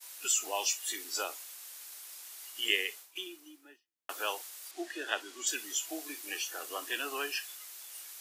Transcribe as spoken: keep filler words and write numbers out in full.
pessoal especializado. E é inimaginável o que a rádio do Serviço Público, neste caso a Antena dois,